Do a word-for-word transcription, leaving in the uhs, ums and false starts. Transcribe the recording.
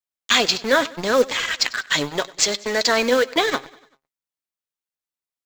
I did not know that. I'm not certain that I know it now.